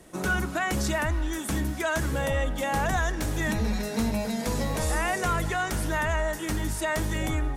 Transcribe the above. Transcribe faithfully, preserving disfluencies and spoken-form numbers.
Ürpeken yüzün görmeye geldim. Ela gözlerini sevdiğim